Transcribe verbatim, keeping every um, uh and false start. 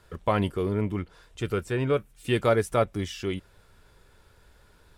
panică în rândul cetățenilor. Fiecare stat își